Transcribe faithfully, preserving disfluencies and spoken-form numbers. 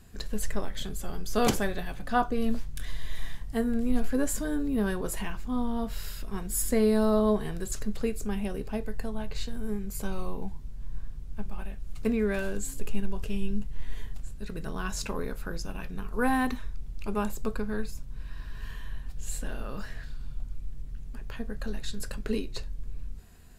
to this collection, so I'm so excited to have a copy. And you know, for this one, you know, it was half off on sale, and this completes my Hailey Piper collection, so I bought it. Benny Rose, The Cannibal King. It'll be the last story of hers that I've not read, or the last book of hers. So my Piper collection's complete.